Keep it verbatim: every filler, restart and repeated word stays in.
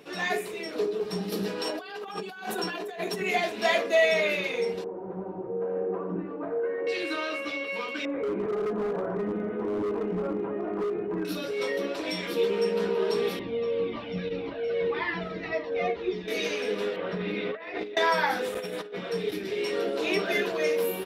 Bless you. Welcome you all to my thirty-three years birthday. Jesus, for me. Precious. Keep it with